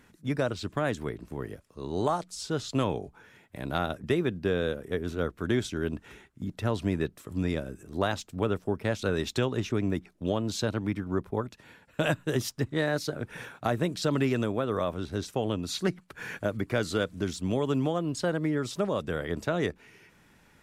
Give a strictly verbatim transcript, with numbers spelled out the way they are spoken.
You got a surprise waiting for you. Lots of snow. And uh, David uh, is our producer, and he tells me that from the uh, last weather forecast, are they still issuing the one-centimeter report? Yes, I think somebody in the weather office has fallen asleep uh, because uh, there's more than one centimeter of snow out there, I can tell you.